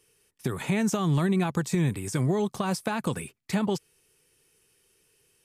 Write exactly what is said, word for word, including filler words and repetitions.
Through hands-on learning opportunities and world-class faculty, Temple's